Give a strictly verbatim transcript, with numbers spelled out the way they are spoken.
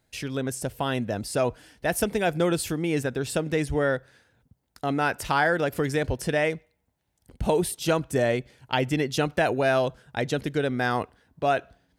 your limits to find them. So that's something I've noticed for me, is that there's some days where I'm not tired. Like, for example, today, post jump day, I didn't jump that well. I jumped a good amount, but